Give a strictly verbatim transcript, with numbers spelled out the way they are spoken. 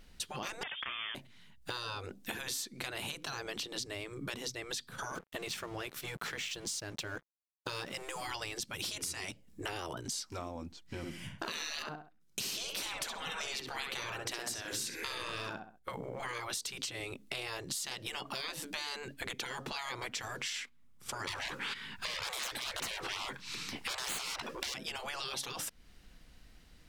um, who's going to hate that I mentioned his name, but his name is Kurt, and he's from Lakeview Christian Center uh, in New Orleans, but he'd say Nolans. Nolans, yeah. Uh, he came to one of these breakout intensives uh, where I was teaching and said, you know, I've been a guitar player at my church forever. But, you know, we lost all